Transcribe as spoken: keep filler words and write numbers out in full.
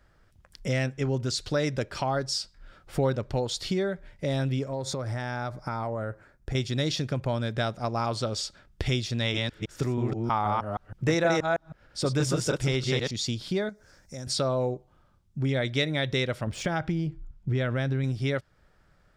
and it will display the cards for the post here. And we also have our pagination component that allows us paginate through our data. So this is the page that you see here. And so we are getting our data from Strapi. We are rendering here